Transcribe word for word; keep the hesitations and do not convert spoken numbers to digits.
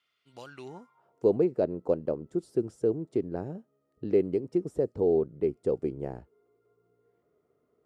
Bó lúa vừa mới gặt còn đọng chút sương sớm trên lá, lên những chiếc xe thồ để trở về nhà.